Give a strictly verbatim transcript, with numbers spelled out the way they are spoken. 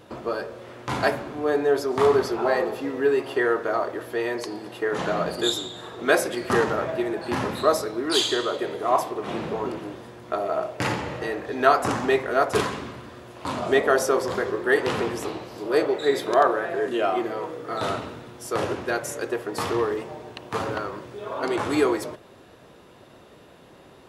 But I, when there's a will, there's a way, and if you really care about your fans and you care about, if there's a message you care about giving to people, for us, like, we really care about getting the gospel to people, and, uh, and, and not to make not to make ourselves look like we're great anything, because the, the label pays for our record, yeah. you know, uh, so that's a different story. But um, I mean, we always